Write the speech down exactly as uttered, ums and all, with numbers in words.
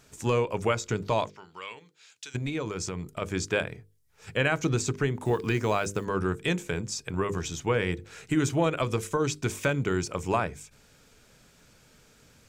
flow of Western thought from Rome to the nihilism of his day. And after the Supreme Court legalized the murder of infants in Roe versus Wade, he was one of the first defenders of life.